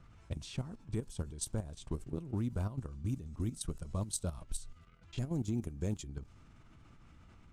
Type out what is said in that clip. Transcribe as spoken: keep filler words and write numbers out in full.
and sharp dips are dispatched with little rebound or meet and greets with the bump stops, challenging convention to